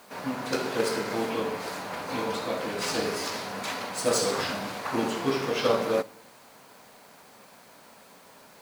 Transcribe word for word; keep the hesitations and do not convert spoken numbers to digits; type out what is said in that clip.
Nu, tad pēc tam būtu jums kārtības sēdes sasaukšana. Lūdzu, kurš par šādu darbu?